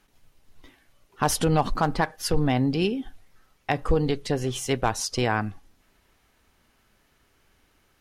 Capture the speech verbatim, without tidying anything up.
Hast du noch Kontakt zu Mandy?, erkundigte sich Sebastian.